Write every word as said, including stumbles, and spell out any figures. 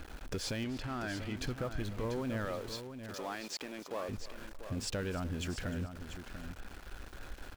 At the same time, he took up his bow and arrows, his lion skin and club, and started on his return.